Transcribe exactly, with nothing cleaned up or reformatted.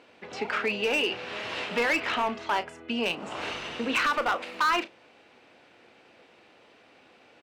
to create very complex beings. We have about five